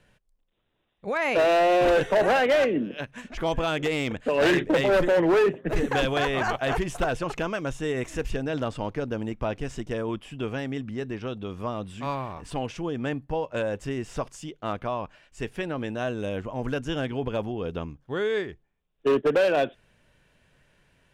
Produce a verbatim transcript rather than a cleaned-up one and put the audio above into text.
Ouais! Euh, je comprends game! Je comprends game. Oui, hey, hey, oui. Ben ouais, hey, félicitations. C'est quand même assez exceptionnel dans son cas, Dominique Paquet. C'est qu'il y a au-dessus de vingt mille billets déjà de vendus. Ah. Son show est même pas euh, sorti encore. C'est phénoménal. On voulait dire un gros bravo, Dom. Oui! C'était bien là.